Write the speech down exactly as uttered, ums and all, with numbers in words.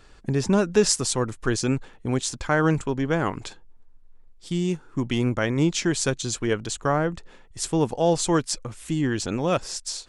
And is not this the sort of prison in which the tyrant will be bound? He who, being by nature such as we have described, is full of all sorts of fears and lusts,